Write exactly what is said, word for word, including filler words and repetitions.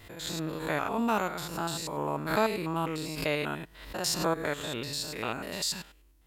lukea omaa rakastansa, jolloin kaikki mahdollisiin keinoin tässä oikeudellisessa tilanteessa.